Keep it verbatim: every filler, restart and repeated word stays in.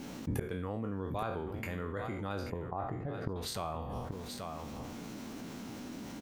The Norman Revival became a recognizable architectural style.